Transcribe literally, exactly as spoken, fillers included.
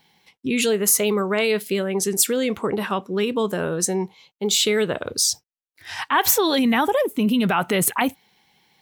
usually the same array of feelings. And it's really important to help label those and, and share those. Absolutely. Now that I'm thinking about this, I